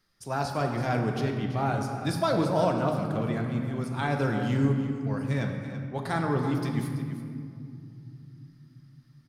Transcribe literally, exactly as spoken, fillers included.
This last fight you had with J P Paz, this fight was all or nothing, Cody. I mean, it was either you or him. What kind of relief did you feel?